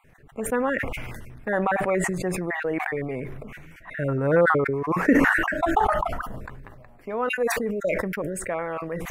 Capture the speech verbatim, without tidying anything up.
Yes, I might. Or my voice is just really boomy. Hello. If you're one of those people that can put mascara on with